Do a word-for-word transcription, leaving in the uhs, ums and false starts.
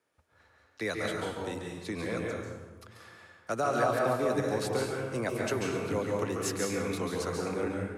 Ledarskap i synnerhet. Jag hade aldrig haft några vd-poster, inga förtroendeuppdrag i politiska ungdomsorganisationer.